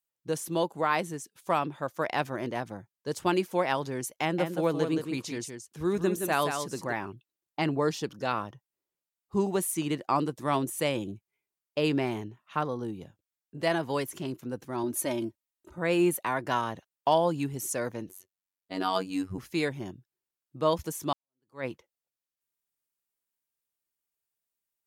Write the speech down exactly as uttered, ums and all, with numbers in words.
The smoke rises from her forever and ever. The twenty-four elders and the, and four, the four living, living creatures, creatures threw themselves, themselves to the ground and worshipped God, who was seated on the throne, saying, Amen, hallelujah. Then a voice came from the throne saying, Praise our God, all you his servants, and all you who fear him, both the small and the great.